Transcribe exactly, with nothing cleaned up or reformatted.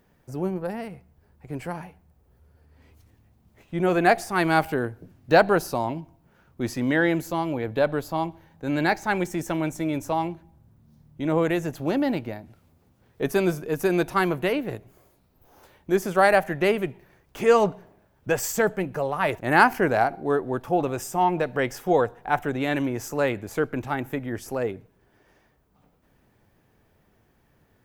The women, but hey, I can try. You know, the next time after Deborah's song, we see Miriam's song, we have Deborah's song. Then the next time we see someone singing song, you know who it is? It's women again. It's in the, it's in the time of David. This is right after David killed the serpent Goliath. And after that, we're, we're told of a song that breaks forth after the enemy is slayed, the serpentine figure slayed.